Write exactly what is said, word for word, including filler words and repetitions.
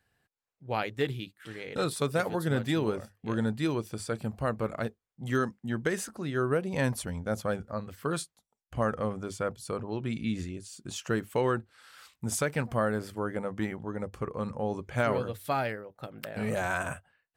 why did he create no, it? So that we're going to deal more, with. Yeah. We're going to deal with the second part, but I you're you're basically you're already answering. That's why on the first part of this episode it will be easy. It's, it's straightforward. And the second part is we're going to be we're going to put on all the power. So the fire will come down. Yeah.